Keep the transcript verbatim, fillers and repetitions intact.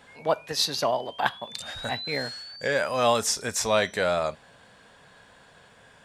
what this is all about, I hear. Yeah, well, it's it's like uh,